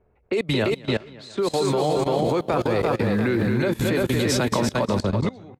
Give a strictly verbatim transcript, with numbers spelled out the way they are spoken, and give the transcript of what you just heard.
Eh bien, eh bien, ce roman reparaît le neuf février cinquante-trois dans un nouveau